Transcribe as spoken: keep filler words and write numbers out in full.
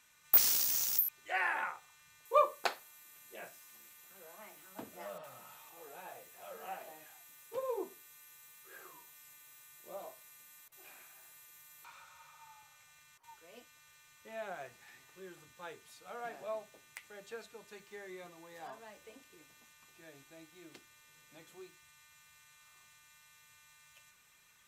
Yeah! Woo! Yes. All right, how was that? Uh, all right, all right. Woo! Whew. Well. Great. Yeah, it clears the pipes. All right, well, Francesca will take care of you on the way out. All right, thank you. Okay, thank you. Next week.